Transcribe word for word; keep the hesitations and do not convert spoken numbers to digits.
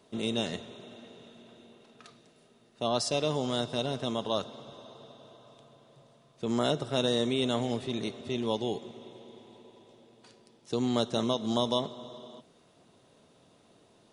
من إنائه فغسلهما ثلاث مرات ثم أدخل يمينه في الوضوء ثم تمضمض